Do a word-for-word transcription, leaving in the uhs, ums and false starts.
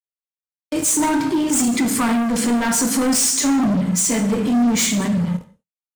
"It's not easy to find the philosopher's stone," said the Englishman.